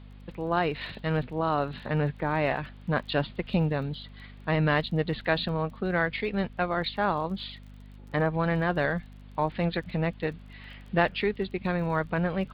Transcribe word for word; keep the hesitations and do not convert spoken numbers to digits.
with life and with love and with Gaia, not just the kingdoms. I imagine the discussion will include our treatment of ourselves and of one another. All things are connected. That truth is becoming more abundantly